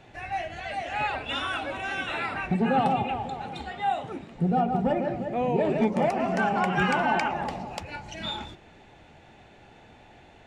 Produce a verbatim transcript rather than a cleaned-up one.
Sudah. Sudah terbaik. Oh, yes,